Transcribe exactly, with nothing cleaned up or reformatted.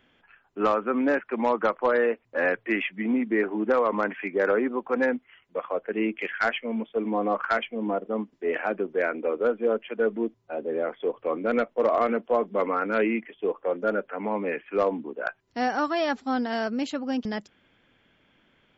لازم نیست که ما گپای پیشبینی بیهوده و منفیگرایی بکنیم، به خاطر اینکه خشم مسلمانان، خشم مردم به حد و به اندازه زیاد شده بود. در سوختاندن قرآن پاک به معنای که سوختاندن تمام اسلام بوده. آقای افغان، میشه بگوین که